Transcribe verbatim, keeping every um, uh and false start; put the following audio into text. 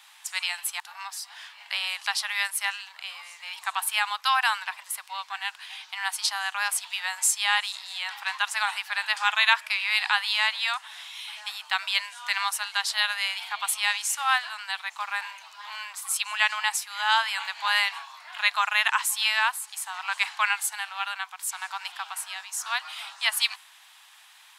experiencia. Tuvimos eh, el taller vivencial eh, de discapacidad motora, donde la gente se pudo poner en una silla de ruedas y vivenciar y, y enfrentarse con las diferentes barreras que viven a diario. Y también tenemos el taller de discapacidad visual, donde recorren, un, simulan una ciudad y donde pueden recorrer a ciegas y saber lo que es ponerse en el lugar de una persona con discapacidad visual. Y así